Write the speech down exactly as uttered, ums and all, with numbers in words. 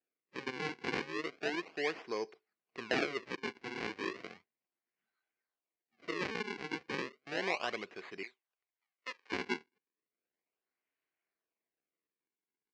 the forward floor slope combined with reducing. Normal automaticity